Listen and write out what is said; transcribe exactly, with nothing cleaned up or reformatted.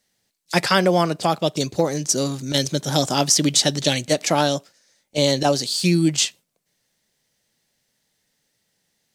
I kind of want to talk about the importance of men's mental health. Obviously, we just had the Johnny Depp trial, and that was a huge